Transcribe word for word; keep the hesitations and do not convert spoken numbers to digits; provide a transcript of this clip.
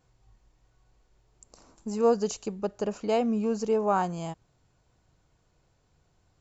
звездочки баттерфляй мьюзревание